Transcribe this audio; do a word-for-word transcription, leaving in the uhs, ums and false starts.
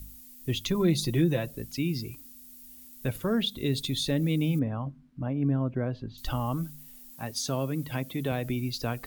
There's two ways to do that that's easy. The first is to send me an email. My email address is tom at solving type two diabetes dot